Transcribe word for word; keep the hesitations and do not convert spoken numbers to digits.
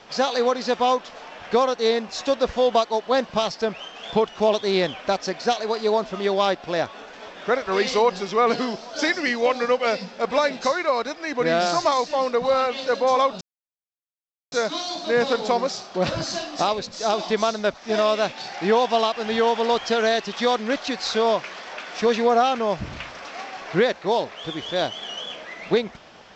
Exactly what he's about. Got it in, stood the fullback up, went past him, put quality in. That's exactly what you want from your wide player. Credit to Rhys Oates as well, who seemed to be wandering up a, a blind corridor, didn't he? But yeah. he somehow found a word, the ball out to Nathan Thomas. Well, I was I was demanding the you know the the overlap and the overload to uh, to Jordan Richards. So shows you what I know. Great goal, to be fair. Wing.